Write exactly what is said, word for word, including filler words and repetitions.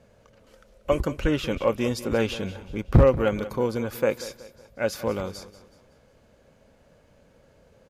On completion of the installation, we program the cause and effects as follows.